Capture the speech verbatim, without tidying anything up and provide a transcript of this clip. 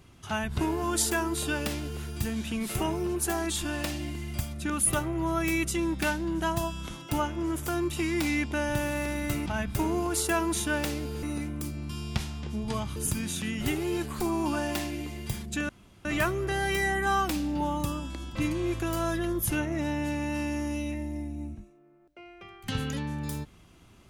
还不想睡，任凭风在吹，就算我已经感到万分疲惫，还不想睡，我思绪已枯萎，这样的夜让我一个人醉。